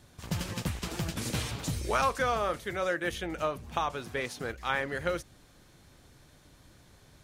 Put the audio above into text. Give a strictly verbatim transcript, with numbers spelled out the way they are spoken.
Welcome to another edition of Papa's Basement. I am your host,